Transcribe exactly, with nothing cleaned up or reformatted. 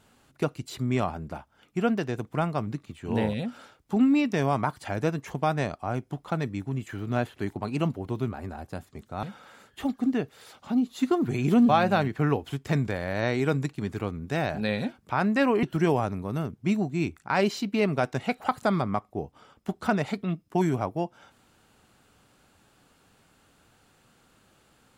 급격히 친미화한다. 이런 데 대해서 불안감을 느끼죠. 네. 북미 대화 막 잘 되던 초반에 아, 북한에 미군이 주둔할 수도 있고 막 이런 보도들 많이 나왔지 않습니까? 네. 전 근데 아니 지금 왜 이런 말하는 사람이 별로 없을 텐데 이런 느낌이 들었는데 네. 반대로 두려워하는 거는 미국이 아이씨비엠 같은 핵 확산만 막고 북한의 핵 보유하고